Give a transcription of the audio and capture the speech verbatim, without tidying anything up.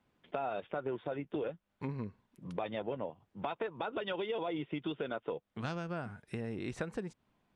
Ez da deusa ditu, eh? Mm-hmm. Baina, bueno, bat, bat baino gehiago bai zituzen atzo. Ba, ba, ba, e, izan zen